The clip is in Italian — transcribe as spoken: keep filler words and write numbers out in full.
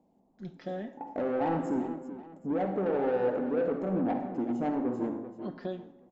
Ok. Eh, anzi, Beato, Beato Tognotti, diciamo così. Ok.